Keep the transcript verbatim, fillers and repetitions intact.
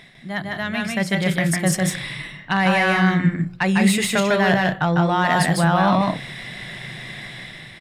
That, that, that makes, makes such a difference because I um I used, I used to struggle with that a lot as well.